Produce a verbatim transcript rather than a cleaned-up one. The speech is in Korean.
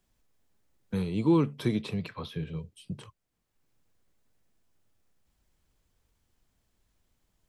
네, 이걸 되게 재밌게 봤어요, 저 진짜.